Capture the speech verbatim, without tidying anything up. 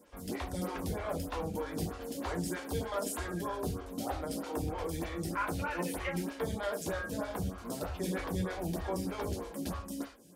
It's no careful boy. When stepping my symbol, I'm not going to worry. I'm not going to get it. I'm not going to get it.